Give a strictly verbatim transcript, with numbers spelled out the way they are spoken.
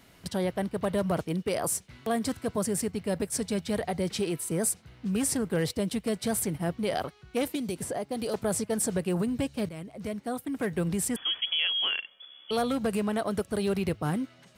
percayakan kepada Martin Paes. Lanjut ke posisi tiga bek sejajar ada Jay Itzis, Miss Hilgers, dan juga Justin Hubner. Kevin Dix akan dioperasikan sebagai wingback kanan dan Calvin Verdong di sisi. Lalu bagaimana untuk trio di depan?